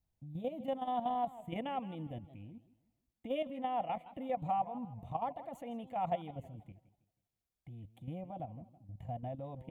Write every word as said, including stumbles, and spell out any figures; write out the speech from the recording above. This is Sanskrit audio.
ये जनाः सेनां निन्दन्ति ते विना राष्ट्रियभावं भाटकसैनिकाः एव सन्ति। ते केवलं धनलोभे